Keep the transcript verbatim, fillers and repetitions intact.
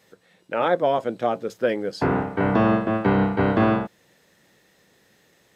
Now I've often taught this thing, this